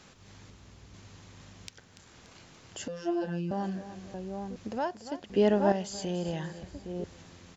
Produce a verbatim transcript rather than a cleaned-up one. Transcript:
чужой район двадцать первая серия